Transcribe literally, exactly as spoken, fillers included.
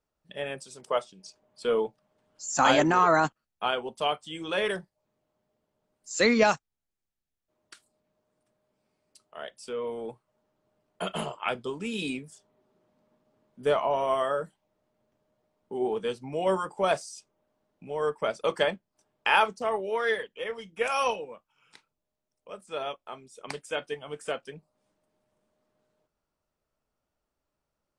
and answer some questions. So sayonara. I will, I will talk to you later. See ya. All right, so I believe there are, oh, there's more requests. More requests. Okay. Avatar Warrior. There we go. What's up? I'm I'm accepting. I'm accepting.